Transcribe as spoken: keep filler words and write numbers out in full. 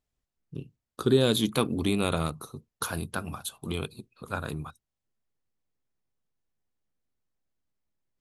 음. 그래야지 딱 우리나라 그 간이 딱 맞아. 우리나라 입맛.